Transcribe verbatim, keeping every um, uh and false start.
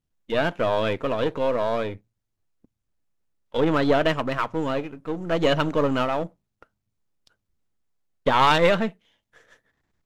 Chết rồi, có lỗi với cô rồi. Ủa nhưng mà giờ đang học đại học luôn rồi, cũng đã về thăm cô lần nào đâu. Trời ơi.